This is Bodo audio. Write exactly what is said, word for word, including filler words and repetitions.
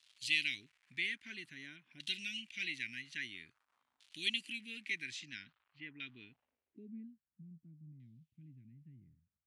जेराव बे फालिथाया हादोरनां फालिजानाय जायो। बयनिख्रुइबो गेदेरसिना जेब्लाबो क'विल मन्टागनेआव फालिजानाय जायो।